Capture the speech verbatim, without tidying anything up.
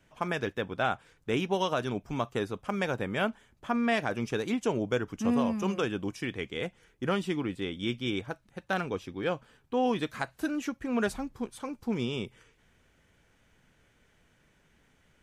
판매될 때보다 네이버가 가진 오픈마켓에서 판매가 되면 판매 가중치에다 일 점 오 배를 붙여서 음. 좀 더 이제 노출이 되게 이런 식으로 이제 얘기했다는 것이고요. 또 이제 같은 쇼핑몰의 상품, 상품이